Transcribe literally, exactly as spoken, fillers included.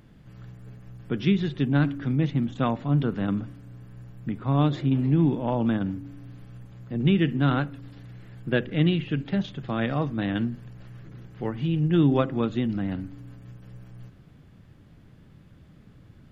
But Jesus did not commit himself unto them, because he knew all men, and needed not that any should testify of man, for he knew what was in man.